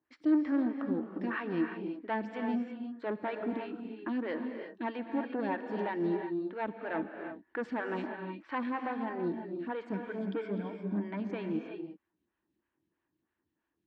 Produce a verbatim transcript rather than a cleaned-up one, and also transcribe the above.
स्टोनटाउनखौ गाहायै दार्जिलिं, जलपाईगुड़ी आरो आलिपुरदुआर जिल्लानि दुआरफोराव गोसारनाय साहा बागाननि हारिसाफोरनि गेजेराव मोननाय जायो।